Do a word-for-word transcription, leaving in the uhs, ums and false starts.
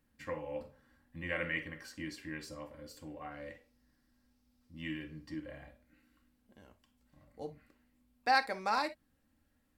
control, and you got to make an excuse for yourself as to why you didn't do that. Yeah. Well, back in my